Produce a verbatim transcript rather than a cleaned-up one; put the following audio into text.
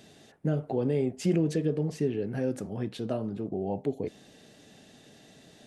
那国内记录这个东西的人，他又怎么会知道呢？如果我不回？